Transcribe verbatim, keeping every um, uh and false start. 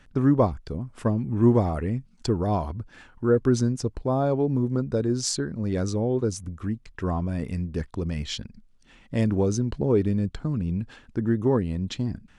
The rubato, from rubare, to rob, represents a pliable movement that is certainly as old as the Greek drama in declamation, and was employed in intoning the Gregorian chant.